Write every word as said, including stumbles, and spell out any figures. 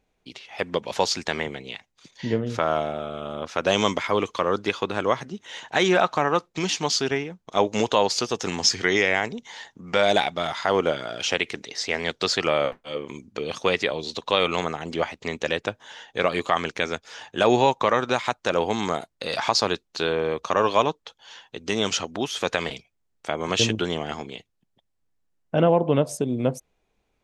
احب ابقى فاصل تماما يعني. جميل. ف... فدايما بحاول القرارات دي اخدها لوحدي. اي بقى قرارات مش مصيريه او متوسطه المصيريه يعني، ب... لا بحاول اشارك الناس، يعني اتصل باخواتي او اصدقائي اقول لهم انا عندي واحد اتنين تلاته، ايه رايكم اعمل كذا. لو هو القرار ده حتى لو هم حصلت قرار غلط، الدنيا مش هتبوظ فتمام، فبمشي جميل. الدنيا معاهم يعني. انا برضو نفس ال... نفس